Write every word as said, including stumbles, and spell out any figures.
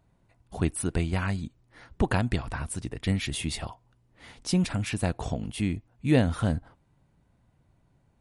会自卑压抑，不敢表达自己的真实需求，经常是在恐惧、怨恨